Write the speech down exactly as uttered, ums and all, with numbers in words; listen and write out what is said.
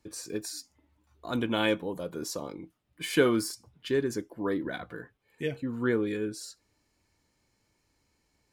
it's it's undeniable that this song shows J I D is a great rapper. Yeah, he really is.